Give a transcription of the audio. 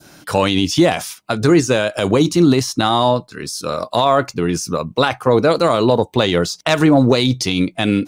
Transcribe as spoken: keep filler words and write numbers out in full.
coin E T F. Uh, there is a, a waiting list now. There is uh, ARK, there is uh, BlackRock. There, there are a lot of players, everyone waiting. And